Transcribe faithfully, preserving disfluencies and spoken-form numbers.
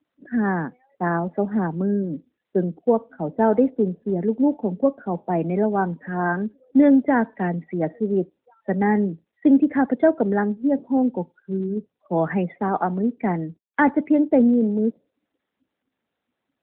ค่ะ ดาวเจ้าหามือจนพวกเขาเจ้าได้สูญเสียลูกๆของพวกเขาไปในระหว่างทาง เนื่องจากการเสียชีวิต ฉะนั้นสิ่งที่ข้าพเจ้ากำลังเรียกร้องก็คือ ขอให้ชาวอเมริกัน อาจจะเพียงแต่ยื่นมือ